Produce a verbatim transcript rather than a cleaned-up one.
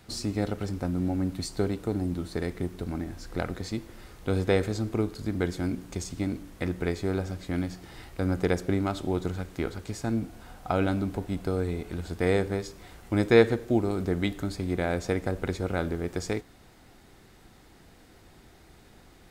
sigue representando un momento histórico en la industria de criptomonedas. Claro que sí. Los E T F son productos de inversión que siguen el precio de las acciones, las materias primas u otros activos. Aquí están hablando un poquito de los E T Fs. Un E T F puro de Bitcoin seguirá de cerca el precio real de B T C.